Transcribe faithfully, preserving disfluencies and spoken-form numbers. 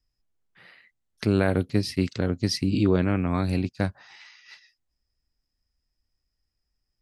Claro que sí, claro que sí. Y bueno, no, Angélica.